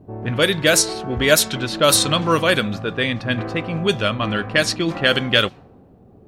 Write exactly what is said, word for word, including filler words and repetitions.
Invited guests will be asked to discuss a number of items that they intend taking with them on their Catskill Cabin getaway.